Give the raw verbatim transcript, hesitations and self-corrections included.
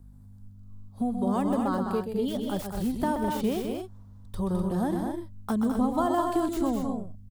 હું બોન્ડ માર્કેટની અસ્થિરતા વિશે થોડો ડર અનુભવવા લાગ્યો છું.